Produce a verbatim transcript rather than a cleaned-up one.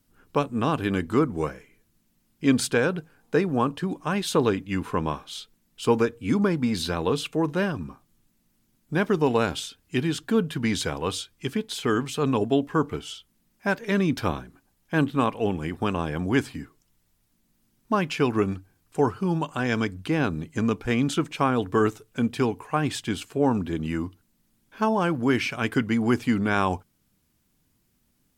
but not in a good way. Instead, they want to isolate you from us, so that you may be zealous for them. Nevertheless, it is good to be zealous if it serves a noble purpose, at any time, and not only when I am with you. My children, for whom I am again in the pains of childbirth until Christ is formed in you, how I wish I could be with you now,